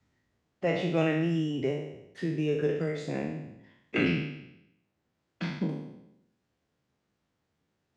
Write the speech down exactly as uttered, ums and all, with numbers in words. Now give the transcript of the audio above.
that you're gonna need to be a good person.